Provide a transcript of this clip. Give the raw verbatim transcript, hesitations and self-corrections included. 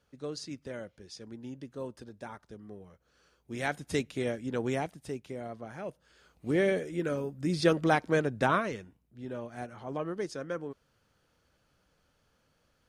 to go see therapists and we need to go to the doctor more. We have to take care, you know, we have to take care of our health. We're, you know, these young black men are dying, you know, at alarming rates. I remember